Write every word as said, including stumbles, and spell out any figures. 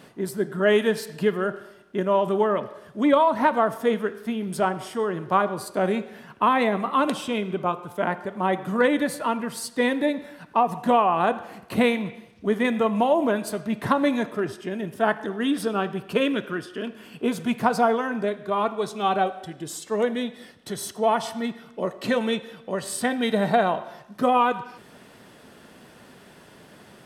is the greatest giver in all the world. We all have our favorite themes, I'm sure, in Bible study. I am unashamed about the fact that my greatest understanding of God came within the moments of becoming a Christian. In fact, the reason I became a Christian is because I learned that God was not out to destroy me, to squash me, or kill me, or send me to hell. God